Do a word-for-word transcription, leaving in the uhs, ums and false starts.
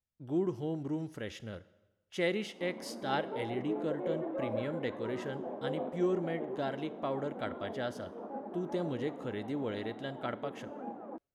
Good home room freshener, CherishX star LED curtain premium decoration आनी Puremate garlic powder काडपाचे आसात, तूं ते म्हजे खरेदी वळेरेंतल्यान काडपाक शकता?